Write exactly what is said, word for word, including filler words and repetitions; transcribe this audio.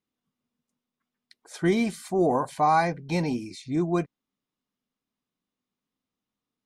Three, four, five guineas, you would